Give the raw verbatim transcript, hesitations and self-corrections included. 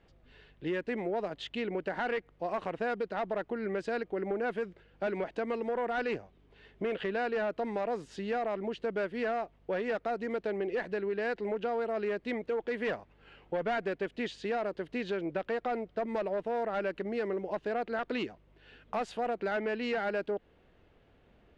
ليتم وضع تشكيل متحرك وآخر ثابت عبر كل المسالك والمنافذ المحتمل المرور عليها، من خلالها تم رصد السيارة المشتبه فيها وهي قادمة من إحدى الولايات المجاورة ليتم توقيفها. وبعد تفتيش السيارة تفتيشا دقيقا تم العثور على كمية من المؤثرات العقلية أسفرت العملية على توقيف